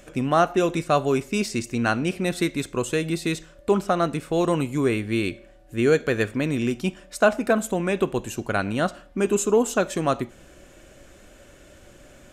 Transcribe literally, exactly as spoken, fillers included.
Εκτιμάται ότι θα βοηθήσει στην ανίχνευση της προσέγγισης των θανατηφόρων γιου έι βι. Δύο εκπαιδευμένοι λύκοι στάλθηκαν στο μέτωπο της Ουκρανίας με τους Ρώσους αξιωματικούς